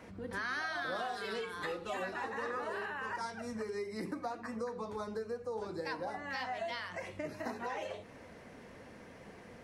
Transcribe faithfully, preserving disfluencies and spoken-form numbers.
काकी दे देगी, बाकी दो भगवान दे दे तो हो जाएगा।